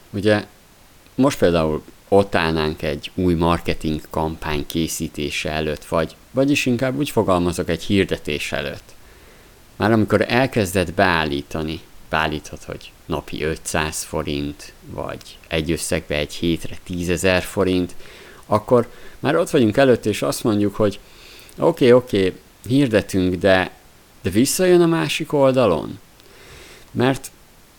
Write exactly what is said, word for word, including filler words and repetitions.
Ugye most például ott állnánk egy új marketing kampány készítése előtt, vagy vagyis inkább úgy fogalmazok, egy hirdetés előtt. Már amikor elkezded beállítani, beállítod, hogy napi ötszáz forint, vagy egy összegbe egy hétre tízezer forint, akkor már ott vagyunk előtt, és azt mondjuk, hogy oké, okay, oké, okay, hirdetünk, de, de visszajön a másik oldalon? Mert